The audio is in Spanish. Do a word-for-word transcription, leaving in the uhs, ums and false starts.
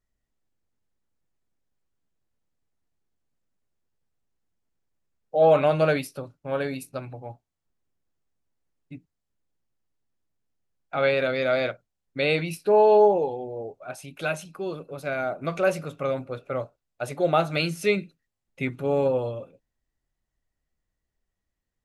Oh, no, no lo he visto. No lo he visto tampoco. Y- A ver, a ver, a ver. Me he visto así clásicos, o sea, no clásicos, perdón, pues, pero así como más mainstream, tipo,